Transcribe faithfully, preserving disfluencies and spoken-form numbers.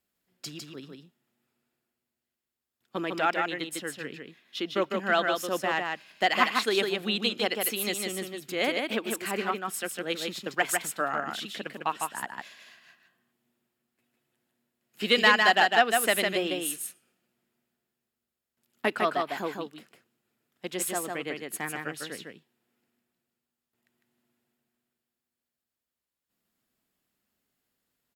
deeply. When my, when daughter, my daughter needed surgery, surgery. she'd broken, broken her elbow so bad that, that actually, if, if we didn't get it seen as soon as we did, it was cutting off the circulation to the rest of her arm. She could have lost that. If you didn't add that up, that was seven days. I call that Hell Week. I just celebrated its anniversary.